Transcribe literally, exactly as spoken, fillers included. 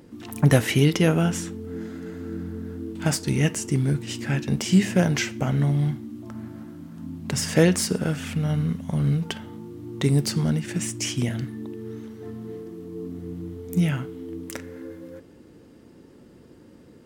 da fehlt dir was, hast du jetzt die Möglichkeit, in tiefer Entspannung das Feld zu öffnen und Dinge zu manifestieren. Ja.